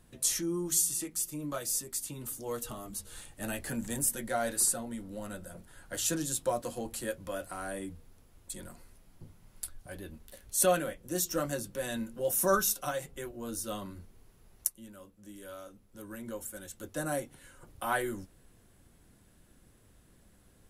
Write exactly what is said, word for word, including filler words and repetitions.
two sixteen by sixteen floor toms, and I convinced the guy to sell me one of them. I should have just bought the whole kit, but I, you know, I didn't. So anyway, this drum has been, well, first I it was um, you know, the uh, the Ringo finish, but then I I